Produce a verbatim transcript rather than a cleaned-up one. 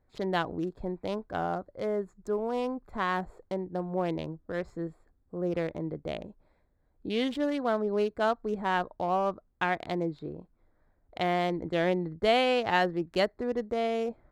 that we can think of is doing tasks in the morning versus later in the day. Usually when we wake up, we have all of our energy. And during the day, as we get through the day,